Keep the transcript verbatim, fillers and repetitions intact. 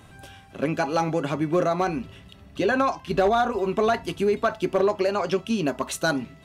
Rengkat langbod Habibur Rahman. Kilano kidawaru un pelat ya kiwipat kiperlok leno joki na Pakistan.